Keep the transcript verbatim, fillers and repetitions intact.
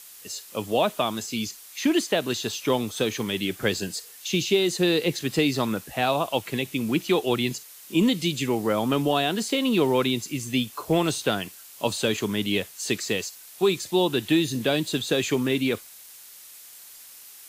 of why pharmacies should establish a strong social media presence. She shares her expertise on the power of connecting with your audience in the digital realm and why understanding your audience is the cornerstone of social media success. We explore the do's and don'ts of social media